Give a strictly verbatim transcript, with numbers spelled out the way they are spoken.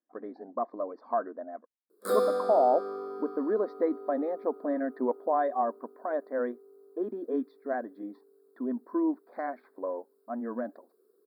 properties in Buffalo is harder than ever. Book a call with the real estate financial planner to apply our proprietary eighty-eight strategies to improve cash flow on your rentals.